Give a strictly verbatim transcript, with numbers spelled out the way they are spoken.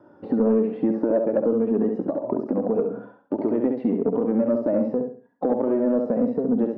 fiz a minha justiça, eu ia pegar todos os meus direitos e tal, coisa que não ocorreu. Porque eu reverti, eu provei minha inocência, como eu provei minha inocência, no dia